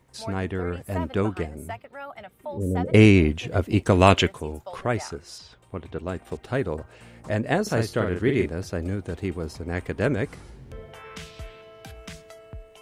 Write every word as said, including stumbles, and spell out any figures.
Snyder and Dogen, in an age of ecological crisis. What a delightful title. And as I started reading this, I knew that he was an academic.